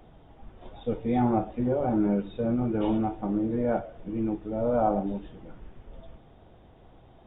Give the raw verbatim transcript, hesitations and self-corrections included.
Sofía nació en el seno de una familia vinculada a la música.